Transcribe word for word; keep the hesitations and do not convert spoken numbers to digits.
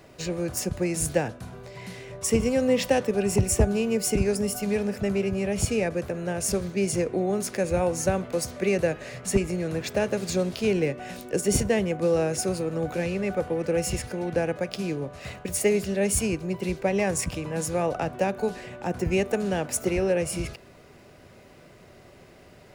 задерживаются поезда. Соединенные Штаты выразили сомнения в серьезности мирных намерений России. Об этом на Совбезе ООН сказал зампостпреда Соединенных Штатов Джон Келли. Заседание было созвано Украиной по поводу российского удара по Киеву. Представитель России Дмитрий Полянский назвал атаку ответом на обстрелы российских